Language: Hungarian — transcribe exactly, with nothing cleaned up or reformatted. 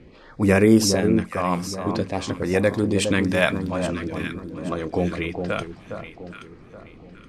Ugyan része ennek a kutatásnak vagy érdeklődésnek, de nagyon, nagyon konkrét